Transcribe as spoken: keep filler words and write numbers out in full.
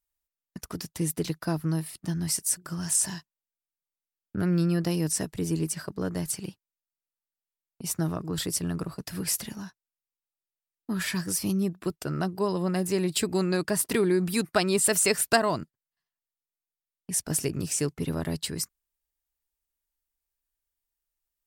Откуда-то издалека вновь доносятся голоса, но мне не удается определить их обладателей. И снова оглушительный грохот выстрела. В ушах звенит, будто на голову надели чугунную кастрюлю и бьют по ней со всех сторон. Из последних сил переворачиваюсь.